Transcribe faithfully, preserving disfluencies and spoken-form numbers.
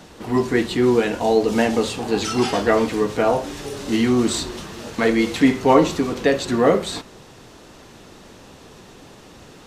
group with you and all the members of this group are going to rappel. You use maybe three points to attach the ropes.